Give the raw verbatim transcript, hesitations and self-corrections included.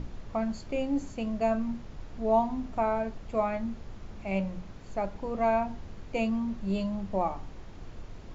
Constance Singam, Wong Kah Chun and Sakura Teng Ying Hua.